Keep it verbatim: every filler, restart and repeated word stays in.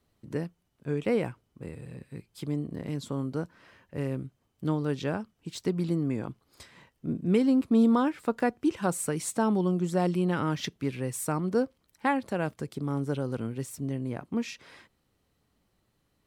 de öyle ya, e, kimin en sonunda e, ne olacağı hiç de bilinmiyor. Melling mimar fakat bilhassa İstanbul'un güzelliğine aşık bir ressamdı. Her taraftaki manzaraların resimlerini yapmış